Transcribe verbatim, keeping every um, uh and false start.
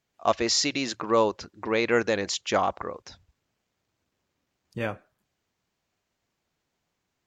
of a city's growth greater than its job growth. Yeah.